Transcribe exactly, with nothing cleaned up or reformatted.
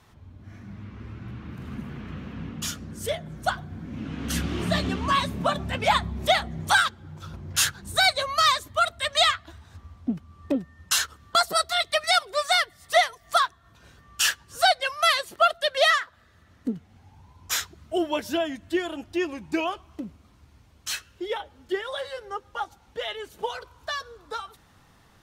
Shit, fuck! Занимай спортом я! Shit, fuck! Занимай спортом я! Посмотрите мне в глаза! Shit, fuck! Занимай спортом я! Уважаю Тарантино, да? Я делаю напад перед спортом, да?